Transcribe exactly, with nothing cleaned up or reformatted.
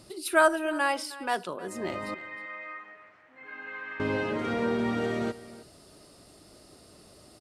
It's rather a nice medal, isn't it?